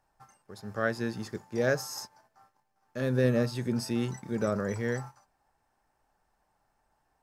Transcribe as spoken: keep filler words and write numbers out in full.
for some prizes. You click yes, and then as you can see, you go down right here.